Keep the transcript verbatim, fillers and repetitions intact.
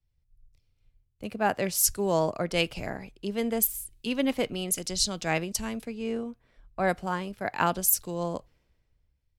Think about their school or daycare. Even this, even if it means additional driving time for you or applying for out of school